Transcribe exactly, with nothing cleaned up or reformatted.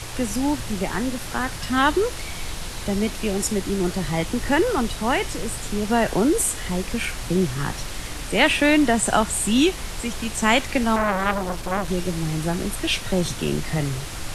gesucht, die wir angefragt haben, damit wir uns mit ihm unterhalten können. Und heute ist hier bei uns Heike Springhardt. Sehr schön, dass auch Sie sich die Zeit genommen haben, dass wir hier gemeinsam ins Gespräch gehen können.